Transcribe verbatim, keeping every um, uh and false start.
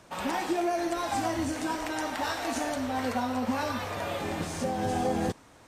Thank you very much, ladies and gentlemen. Dankeschön, meine Damen und Herren.